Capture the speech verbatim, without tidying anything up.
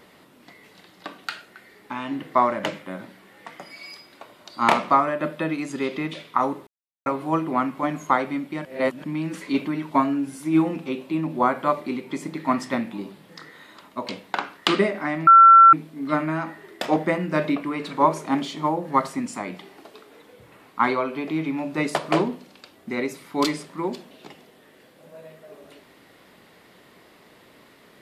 and power adapter. Uh, power adapter is rated out volt one point five ampere. That means it will consume eighteen watt of electricity constantly. Okay, today I am gonna open the D two H box and show what's inside. I already removed the screw. There is four screw.